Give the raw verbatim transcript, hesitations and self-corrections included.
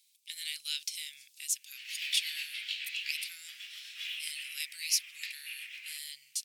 And then I loved him as a pop culture icon and a library supporter, and